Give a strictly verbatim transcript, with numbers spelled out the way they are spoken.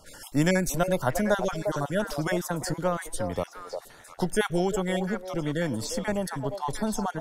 이는 지난해 같은 달과 비교하면 두 배 이상 증가한 수치입니다. 국제보호종인 흑두루미는 십여 년 전부터 천수만을